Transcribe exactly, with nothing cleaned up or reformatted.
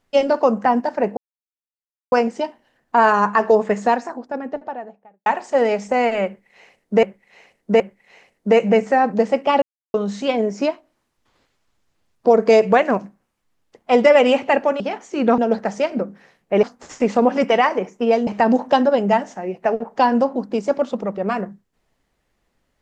yendo con tanta frecuencia a, a confesarse justamente para descargarse de ese, de, de, de, de esa, de ese cargo de conciencia, porque, bueno, él debería estar poniendo, si no, no lo está haciendo. Él, si somos literales, y él está buscando venganza y está buscando justicia por su propia mano.